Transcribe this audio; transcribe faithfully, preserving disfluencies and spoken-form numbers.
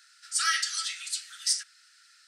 Scientology needs to really step